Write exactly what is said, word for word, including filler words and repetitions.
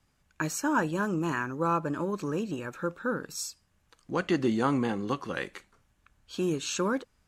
I saw a young man rob an old lady of her purse. What did the young man look like? He is short